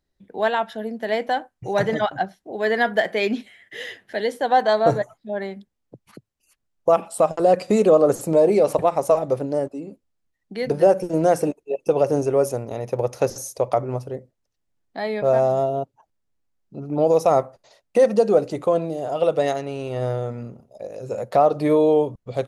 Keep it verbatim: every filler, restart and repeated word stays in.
والعب شهرين ثلاثة وبعدين اوقف وبعدين ابدأ تاني. فلسه بادئة بقى بقى شهرين. صح صح، لا كثير والله، الاستمرارية صراحة صعبة في النادي، جدا. بالذات للناس اللي تبغى تنزل وزن، يعني تبغى تخس توقع بالمصري. ايوه فعلا. فالموضوع صعب. كيف جدولك يكون؟ أغلبه يعني آم، كارديو بحكم